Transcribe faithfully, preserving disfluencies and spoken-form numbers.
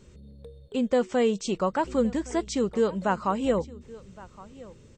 Interface chỉ có các phương thức rất trừu tượng và khó hiểu.